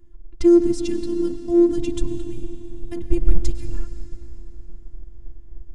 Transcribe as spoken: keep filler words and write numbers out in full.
Tell this gentleman all that you told me, and be particular.